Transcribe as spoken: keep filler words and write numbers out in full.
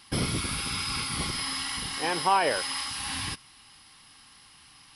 And higher.